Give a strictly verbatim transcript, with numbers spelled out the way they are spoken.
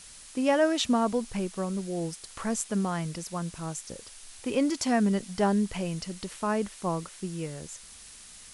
The yellowish marbled paper on the walls depressed the mind as one passed it. The indeterminate, dun paint had defied fog for years.